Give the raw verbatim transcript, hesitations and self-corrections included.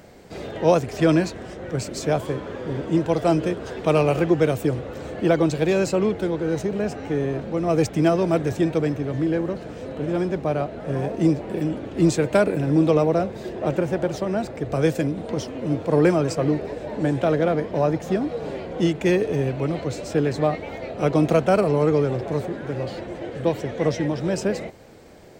o adicciones, pues se hace importante para la recuperación. Y la Consejería de Salud, tengo que decirles que bueno, ha destinado más de ciento veintidós mil euros precisamente para eh, in, in, insertar en el mundo laboral a trece personas que padecen pues, un problema de salud mental grave o adicción y que eh, bueno, pues se les va a contratar a lo largo de los, de los doce próximos meses.